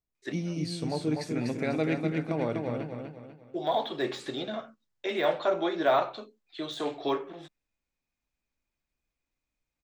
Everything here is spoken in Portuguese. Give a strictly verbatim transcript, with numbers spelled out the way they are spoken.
Isso, maltodextrina, não tem nada a ver com hipercalórico, né? O maltodextrina, ele é um carboidrato que o seu corpo